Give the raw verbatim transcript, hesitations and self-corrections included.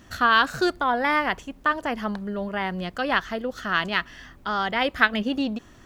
ค่ะคือตอนแรกอะที่ตั้งใจทำโรงแรมเนี่ยก็อยากให้ลูกค้าเนี่ยเอ่อได้พักในที่ดี